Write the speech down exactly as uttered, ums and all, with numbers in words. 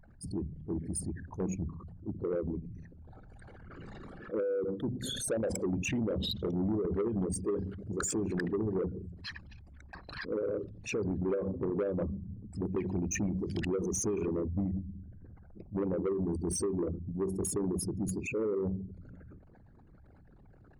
policijskih končnih uporabnikih. E, tudi sama količina spremenljive vrednosti zasežene droge, e, če bi bila prodana v tej količini, kot bi bila zasežena, bi njena vrednost dosegla dvesto sedemdeset tisoč evrov.